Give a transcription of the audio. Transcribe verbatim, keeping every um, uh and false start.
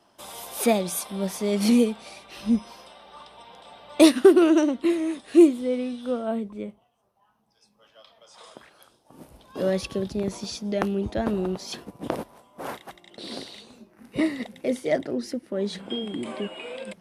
Sério, se você ver... Misericórdia. Eu acho que eu tinha assistido é muito anúncio. Esse anúncio foi excluído.